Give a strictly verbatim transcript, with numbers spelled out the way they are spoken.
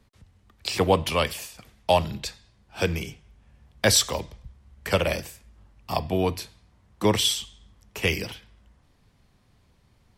llywodraeth, ond, hynny, esgob, cyrredd, a bod, gwrs, ceir.